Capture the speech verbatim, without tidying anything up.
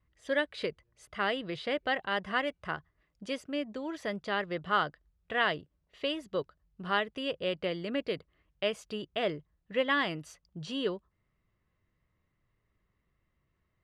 सुरक्षित, स्थायी विषय पर आधारित था, जिसमें दूरसंचार विभाग, try, Facebook, Bharti Airtel limited, S T L, Reliance जियो